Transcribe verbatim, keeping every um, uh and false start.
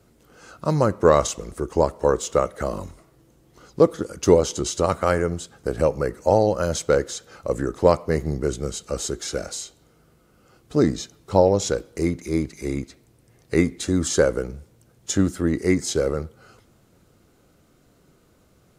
I'm Mike Brossman for clock parts dot com. Look to us to stock items that help make all aspects of your clockmaking business a success. Please call us at eight eight eight, eight two seven, two three eight seven